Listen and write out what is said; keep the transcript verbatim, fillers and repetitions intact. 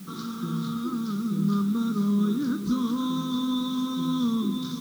من برای تو